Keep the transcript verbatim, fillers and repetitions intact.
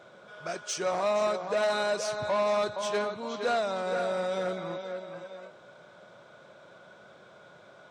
بچه ها دست پاچه بودن،